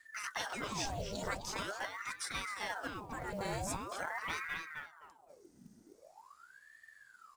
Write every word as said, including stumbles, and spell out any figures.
Polonaise.